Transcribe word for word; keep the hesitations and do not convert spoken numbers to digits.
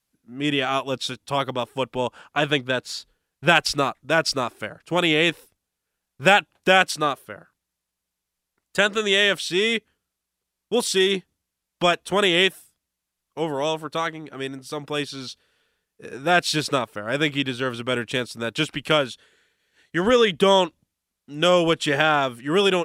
media outlets to talk about football. I think that's that's not that's not fair. twenty-eighth, that that's not fair. tenth in the A F C, we'll see, but twenty-eighth overall, if we're talking, I mean, in some places, that's just not fair. I think he deserves a better chance than that, just because you really don't know what you have. You really don't